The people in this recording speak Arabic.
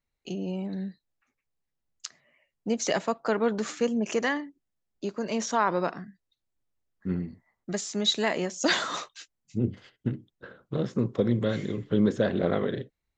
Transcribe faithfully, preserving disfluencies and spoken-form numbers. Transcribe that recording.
إيه نفسي افكر برضو في فيلم كده يكون ايه صعب بقى، مم. بس مش لاقية الصراحة. اصلا الطريق بقى اللي يقول فيلم سهل، انا اعمل ايه؟